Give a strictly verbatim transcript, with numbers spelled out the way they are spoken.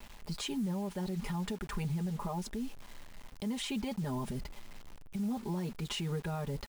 Did she know of that encounter between him and Crosby? And if she did know of it, in what light did she regard it?